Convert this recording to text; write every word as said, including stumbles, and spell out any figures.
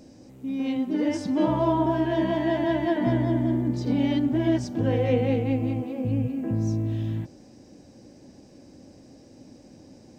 In this moment, in this place,